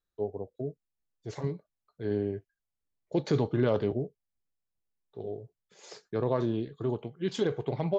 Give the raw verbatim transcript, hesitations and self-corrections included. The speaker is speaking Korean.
그렇고, 이제 상, 예, 코트도 빌려야 되고, 또 여러 가지, 그리고 또 일주일에 보통 한 번